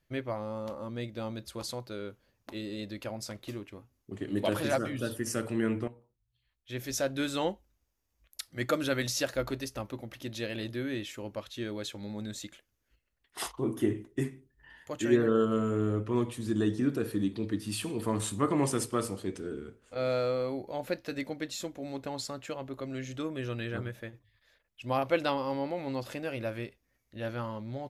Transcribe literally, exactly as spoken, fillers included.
Mais par un, un mec de un mètre soixante euh, et, et de quarante-cinq kilos, tu vois. Ok, mais Bon, t'as après, fait ça, t'as j'abuse. fait ça combien de temps? J'ai fait ça deux ans, mais comme j'avais le cirque à côté, c'était un peu compliqué de gérer les deux et je suis reparti euh, ouais, sur mon monocycle. Ok. Et, Pourquoi tu et, rigoles? euh, pendant que tu faisais de l'aïkido, t'as fait des compétitions? Enfin, je sais pas comment ça se passe en fait. euh. Euh, en fait, t'as des compétitions pour monter en ceinture, un peu comme le judo, mais j'en ai Ouais. jamais fait. Je me rappelle d'un un moment, mon entraîneur, il avait, il avait un manteau